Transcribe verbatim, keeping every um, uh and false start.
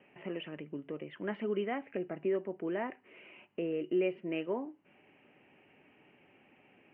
a los agricultores. Una seguridad que el Partido Popular eh, les negó